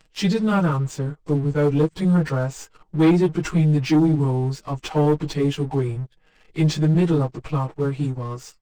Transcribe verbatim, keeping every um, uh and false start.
She did not answer, but without lifting her dress, waded between the dewy rows of tall potato green into the middle of the plot where he was.